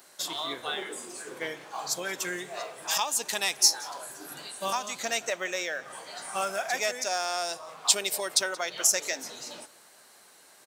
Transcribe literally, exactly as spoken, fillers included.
Okay, so actually, how's it connect? Uh, How do you connect every layer uh, to actually, get uh, twenty-four terabyte per second?